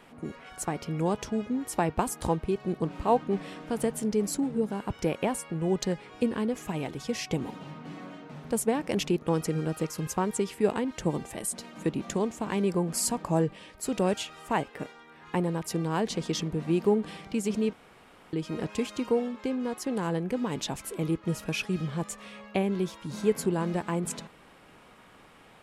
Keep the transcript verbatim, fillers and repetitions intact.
Zwei Tenortuben, zwei Basstrompeten und Pauken versetzen den Zuhörer ab der ersten Note in eine feierliche Stimmung. Das Werk entsteht neunzehnhundertsechsundzwanzig für ein Turnfest, für die Turnvereinigung Sokol, zu Deutsch Falke, einer national-tschechischen Bewegung, die sich neben der Ertüchtigung dem nationalen Gemeinschaftserlebnis verschrieben hat, ähnlich wie hierzulande einst